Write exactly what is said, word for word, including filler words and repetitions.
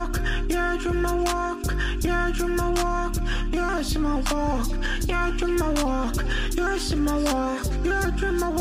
Yeah, I do my walk, yeah, I do my walk, yeah, I see my walk, yeah, I do my walk, yeah, I see my walk, yeah, I do my walk.